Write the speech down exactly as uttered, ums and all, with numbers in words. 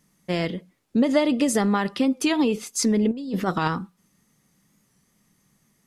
Ma d argaz ameṛkanti itett melmi yebɣa.